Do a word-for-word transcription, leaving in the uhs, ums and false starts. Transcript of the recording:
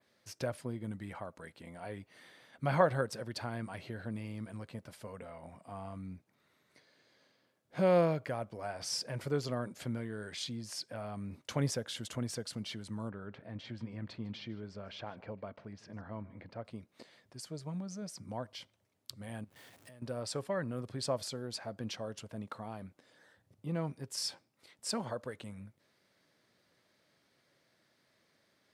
It's definitely going to be heartbreaking. I, my heart hurts every time I hear her name and looking at the photo. Um, oh, God bless. And for those that aren't familiar, she's um, twenty-six. She was twenty-six when she was murdered, and she was an E M T, and she was uh, shot and killed by police in her home in Kentucky. This was, when was this? March. Man. And uh, so far, none of the police officers have been charged with any crime. You know, it's it's so heartbreaking.